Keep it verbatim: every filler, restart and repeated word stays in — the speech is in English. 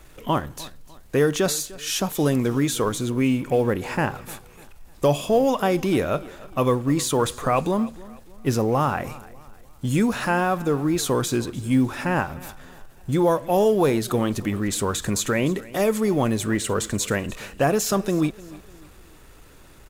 aren't. They are just shuffling the resources we already have. The whole idea of a resource problem is a lie. You have the resources you have. You are always going to be resource constrained. Everyone is resource constrained. That is something we